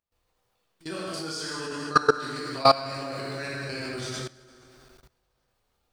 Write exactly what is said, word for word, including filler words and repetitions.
You don't necessarily work to get by.